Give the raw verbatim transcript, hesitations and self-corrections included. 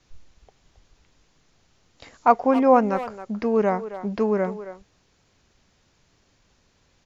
акуленок дура дура